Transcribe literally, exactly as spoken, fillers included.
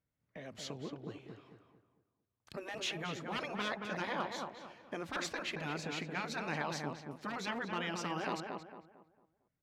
Absolutely. And then she goes running back to the house. And the first thing she does is she goes in the house and throws everybody else out of the house.